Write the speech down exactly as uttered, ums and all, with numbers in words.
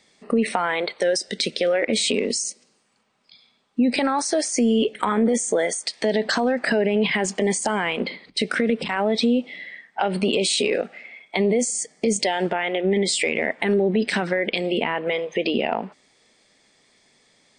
we find those particular issues. You can also see on this list that a color coding has been assigned to criticality of the issue, and this is done by an administrator and will be covered in the admin video.